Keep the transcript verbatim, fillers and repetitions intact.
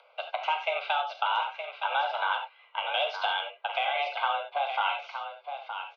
The potassium feldspar, and mosonite, and moonstone are various coloured perfluxides.